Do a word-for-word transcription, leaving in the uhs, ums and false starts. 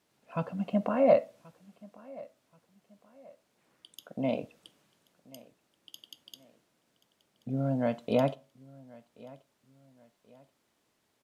How come I can't buy it? How come I can't buy it? How come I can't buy it? Grenade. Grenade. Grenade. You're in red. Yeah, you're in red. Yeah, you're in red. Yeah.